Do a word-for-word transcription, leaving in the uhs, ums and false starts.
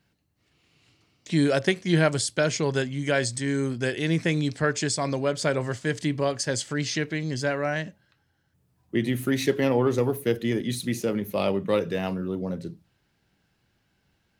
You, I think you have a special that you guys do that anything you purchase on the website over fifty bucks has free shipping. Is that right? We do free shipping on orders over fifty. That used to be seventy-five. We brought it down. We really wanted to